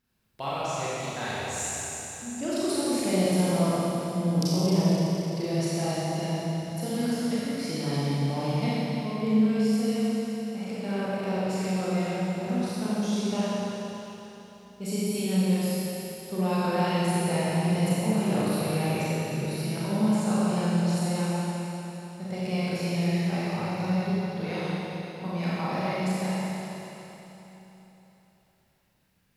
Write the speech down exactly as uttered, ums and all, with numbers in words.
Paras hetki päivässä. Joskus opiskelijat sanoo mm, opintotyöstä, että, että se on aika semmoinen yksinäinen vaihe opinnoissa ja ehkä täällä pitää opiskella vielä perustanut sitä. Ja sitten siinä myös tulee aika lähelle sitä, että miten se ohjaus on järjestetty just siinä omassa ohjelmassa ja, ja tekeekö siinä yhtä aikaa jotain tuttuja omia kavereita.